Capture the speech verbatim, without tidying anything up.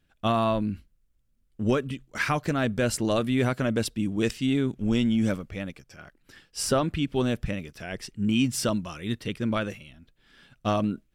Um, what? Do, how can I best love you? How can I best be with you when you have a panic attack? Some people, when they have panic attacks, need somebody to take them by the hand. Um,